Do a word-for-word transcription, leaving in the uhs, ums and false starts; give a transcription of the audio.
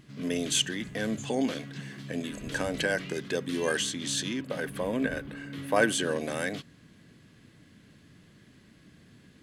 Main Street in Pullman. And you can contact the W R C C by phone at five oh nine,